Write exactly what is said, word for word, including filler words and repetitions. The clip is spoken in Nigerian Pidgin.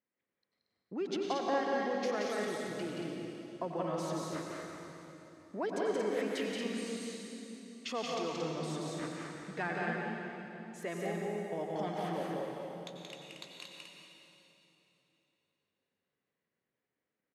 Which other Igbo tribe soup dey ogbono soup? Wetin dem fit use chop the ogbono soup? Garri, semo or corn flour?